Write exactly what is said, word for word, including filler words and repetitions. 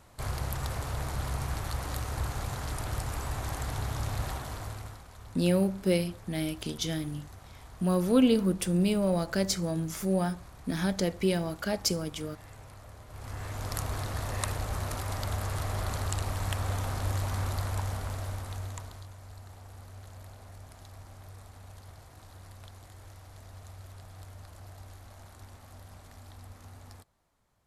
nyeupe na ya kijani. Mwavuli hutumiwa wakati wa mvua na hata pia wakati wa jua.